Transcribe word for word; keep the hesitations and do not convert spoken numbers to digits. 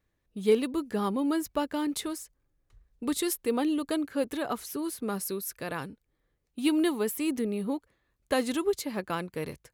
ییٚلہ بہٕ گامہٕ مٔنٛزِ پکان چھُس بہٕ چھُس تمن لوٗکن خٲطرٕ افسوٗس محسوٗس کران یم نہٕ وسیع دنیاہُک تجربہٕ چھ ہٮ۪کان کٔرتھ۔